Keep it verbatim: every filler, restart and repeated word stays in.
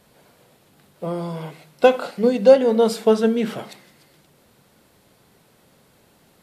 Так, ну и далее у нас фаза мифа.